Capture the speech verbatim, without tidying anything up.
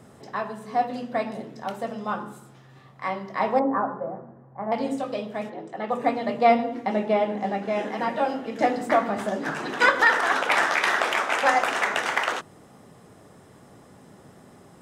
I was heavily pregnant. I was seven months. And I went out there, and I didn't stop getting pregnant. And I got pregnant again, and again, and again. And I don't intend to stop, my son. But